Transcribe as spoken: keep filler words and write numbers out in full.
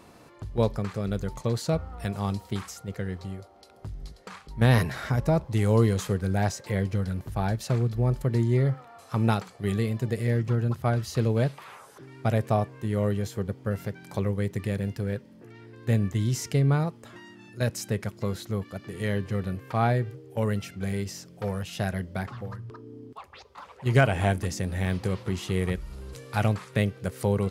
Welcome to another close-up and on-feet sneaker review. Man, I thought the Oreos were the last Air Jordan fives I would want for the year. I'm not really into the Air Jordan five silhouette, but I thought the Oreos were the perfect colorway to get into it. Then these came out. Let's take a close look at the Air Jordan five Orange Blaze or Shattered Backboard. You gotta have this in hand to appreciate it. I don't think the photos